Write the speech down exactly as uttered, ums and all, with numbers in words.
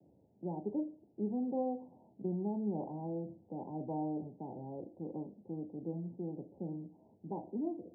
yeah, because even though they numb your eyes, the eyeball inside, right, to, uh, to, to don't feel the pain, but you know,